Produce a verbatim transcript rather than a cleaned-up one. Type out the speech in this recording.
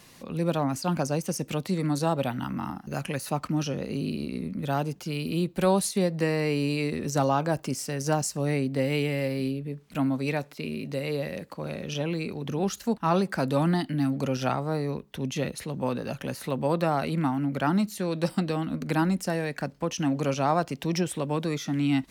Liberalna stranka zaista se protivimo zabranama. Dakle, svak može i raditi i prosvjede i zalagati se za svoje ideje i promovirati ideje koje želi u društvu, ali kad one ne ugrožavaju tuđe slobode. Dakle, sloboda ima onu granicu, do, do, granica joj je kad počne ugrožavati tuđu slobodu, više nije